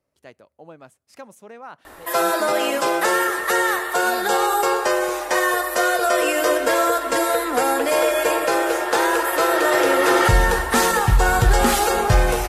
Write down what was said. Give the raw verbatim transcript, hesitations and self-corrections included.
いきたいと思います。しかもそれは